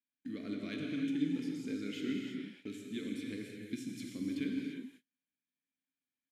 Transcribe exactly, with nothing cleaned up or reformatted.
über alle weiteren Themen. Das ist sehr, sehr schön, dass ihr uns helft, Wissen zu vermitteln.